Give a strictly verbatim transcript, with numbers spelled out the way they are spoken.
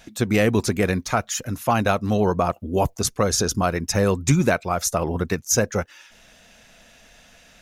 to be able to get in touch and find out more about what this process might entail, do that lifestyle audit, et cetera.